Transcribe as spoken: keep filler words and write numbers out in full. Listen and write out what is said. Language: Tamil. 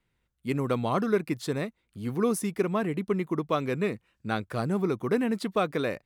என்னோட மாடுலர் கிச்சன இவ்ளோ சீக்கிரமா ரெடி பண்ணி குடுப்பாங்கன்னு நான் கனவுல கூட நனைச்சுப் பாக்கல!